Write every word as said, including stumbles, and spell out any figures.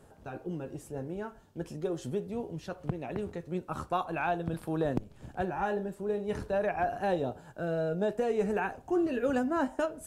تاع الامه الاسلاميه ما تلقاوش فيديو ومشطبين عليه وكاتبين اخطاء العالم الفلاني، العالم الفلاني يخترع ايه، آه متايه الع... كل العلماء